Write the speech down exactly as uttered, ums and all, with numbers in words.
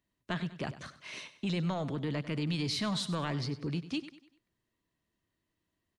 Paris quatre. Il est membre de l'Académie des sciences morales et politiques,